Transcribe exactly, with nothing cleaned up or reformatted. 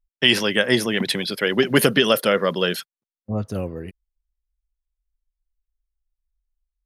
Easily get easily get me two minutes of three with, with a bit left over, I believe. Left over.